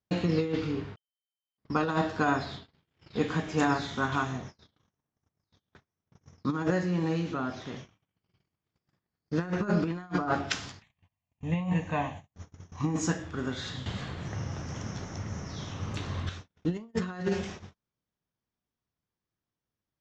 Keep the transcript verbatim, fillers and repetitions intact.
के लिए भी बलात्कार एक हथियार रहा है। मगर ये नई बात है। लगभग बिना बात लिंग का हिंसक प्रदर्शन। लिंगधारी